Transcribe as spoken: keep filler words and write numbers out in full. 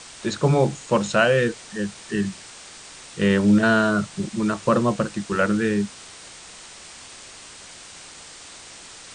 Es como forzar el- el- el, eh, una, una forma particular de...